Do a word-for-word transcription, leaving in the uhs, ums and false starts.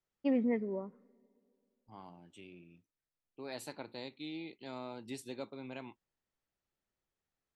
Business हुआ। हाँ जी। तो ऐसा करते हैं कि अ, जिस जगह पे मेरा